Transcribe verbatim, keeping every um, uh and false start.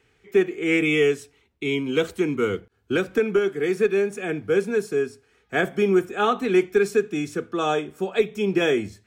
areas in Lichtenburg. Lichtenburg residents and businesses have been without electricity supply for eighteen days